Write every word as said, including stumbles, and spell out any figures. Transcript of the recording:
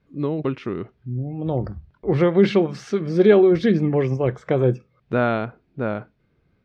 Ну, большую. Ну, много. Уже вышел в зрелую жизнь, можно так сказать. Да, да.